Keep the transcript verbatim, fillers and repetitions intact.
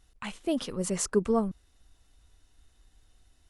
I think it was Escoblon.